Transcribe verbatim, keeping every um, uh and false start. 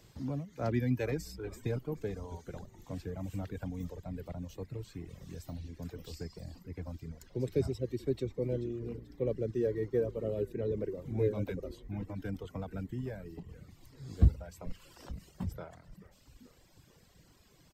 Bueno, ha habido interés, es cierto, pero, pero bueno, consideramos una pieza muy importante para nosotros y ya estamos muy contentos de que, de que continúe. ¿Cómo estáis satisfechos con, el, con la plantilla que queda para el final de mercado? Muy contentos, muy contentos con la plantilla y de verdad estamos... Está,